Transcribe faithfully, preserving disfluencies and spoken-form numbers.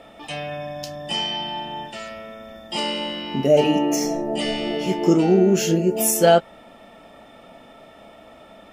Горит и кружится